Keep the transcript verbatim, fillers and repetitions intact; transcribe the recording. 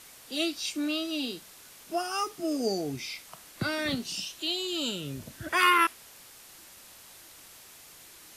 It's me, Bubbles, on Steam. Ah!